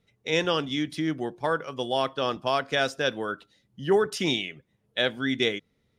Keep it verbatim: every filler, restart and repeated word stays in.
and on YouTube. We're part of the Locked On Podcast Network, your team every day.